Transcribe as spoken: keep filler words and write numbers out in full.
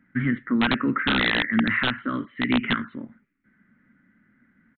his political career in the Hasselt City Council.